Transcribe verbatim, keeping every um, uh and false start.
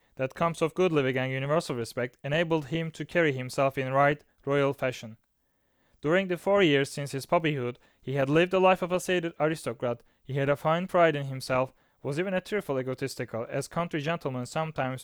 that comes of good living and universal respect enabled him to carry himself in right, royal fashion. During the four years since his puppyhood, he had lived the life of a sated aristocrat. He had a fine pride in himself, was even a trifle egotistical, as country gentlemen sometimes